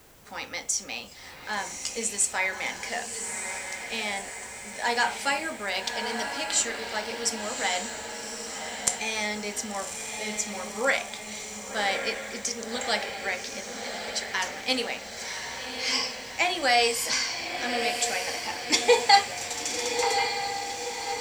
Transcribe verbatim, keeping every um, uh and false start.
appointment to me um, is this Fireman Cook. And I got Fire Brick, and in the picture it looked like it was more red, and it's more it's more brick, but it, it didn't look like a brick in, in the picture. I don't know. Anyway, anyways, I'm gonna make Troy another cup.